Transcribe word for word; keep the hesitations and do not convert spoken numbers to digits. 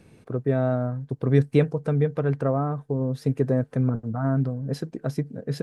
propia, tus propios tiempos también para el trabajo, sin que te estén mandando. Ese, ti- así, ese